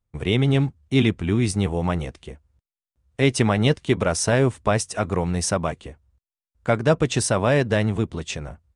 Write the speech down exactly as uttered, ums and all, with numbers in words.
временем и леплю из него монетки. Эти монетки бросаю в пасть огромной собаки. Когда почасовая дань выплачена,